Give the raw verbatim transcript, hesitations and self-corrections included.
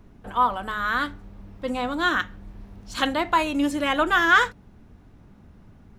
มันออกแล้วนะเป็นไงบ้างอะฉันได้ไปนิวซีแลนด์แล้วนะ